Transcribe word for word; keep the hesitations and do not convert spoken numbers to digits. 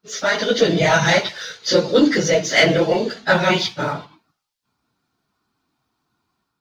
Zweidrittelmehrheit zur Grundgesetzänderung erreichbar.